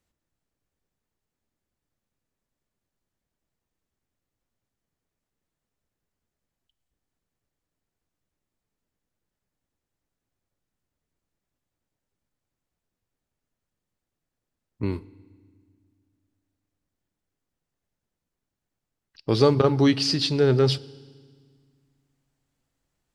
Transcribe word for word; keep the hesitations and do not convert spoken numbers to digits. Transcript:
Hı. O zaman ben bu ikisi içinde neden